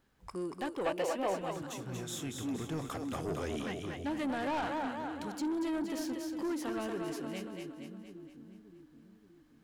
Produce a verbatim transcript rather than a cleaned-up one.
だと私は思います。一番安いところでは買った方がいい、はい、なぜなら土地の値段ってすっごい差があるんですよね。